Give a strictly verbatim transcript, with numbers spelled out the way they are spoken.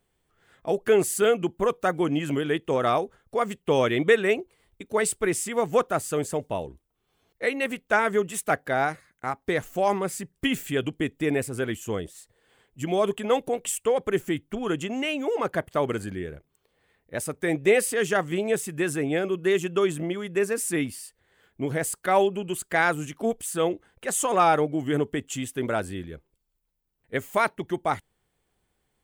alcançando protagonismo eleitoral com a vitória em Belém e com a expressiva votação em São Paulo. É inevitável destacar a performance pífia do P T nessas eleições, de modo que não conquistou a prefeitura de nenhuma capital brasileira. Essa tendência já vinha se desenhando desde dois mil e dezesseis, no rescaldo dos casos de corrupção que assolaram o governo petista em Brasília. É fato que o partido